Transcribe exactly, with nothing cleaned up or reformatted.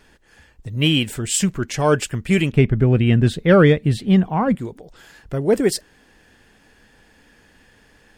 The need for supercharged computing capability in this area is inarguable, but whether it's